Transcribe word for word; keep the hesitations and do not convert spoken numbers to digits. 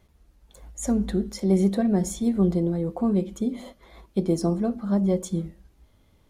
Somme toute, les étoiles massives ont des noyaux convectifs et des enveloppes radiatives.